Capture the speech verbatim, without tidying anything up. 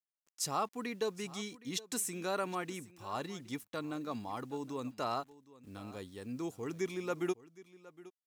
ಚಾಪುಡಿ ಡಬ್ಬಿಗಿ ಇಷ್ಟ್ ಸಿಂಗಾರ ಮಾಡಿ ಭಾರೀ ಗಿಫ್ಟ್ ಅನ್ನಂಗ ಮಾಡ್ಬೌದು ಅಂತ ನಂಗ ಯಂದೂ ಹೊಳದಿರ್ಲಿಲ್ಲ ಬಿಡು.